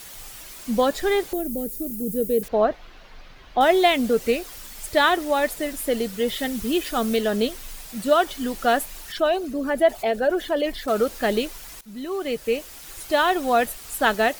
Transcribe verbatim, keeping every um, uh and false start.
বছরের পর বছর গুজবের পর অরল্যান্ডোতে স্টার ওয়ার্সের সেলিব্রেশন ভি সম্মেলনে জর্জ লুকাস স্বয়ং দু হাজার এগারো সালের শরৎকালে ব্লু রেতে স্টার ওয়ার্স সাগার